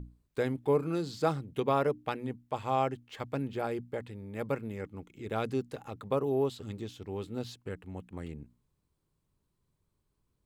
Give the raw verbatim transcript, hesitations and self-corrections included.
تٔمۍ کوٚر نہٕ زانٛہہ دُبارٕ پننہِ پہاڑ چھپن جایہِ پٮ۪ٹھ نٮ۪بر نیرنُک اِرادٕ تہٕ اکبر اوس أہنٛدِس روزنس پٮ۪ٹھ مطمعین۔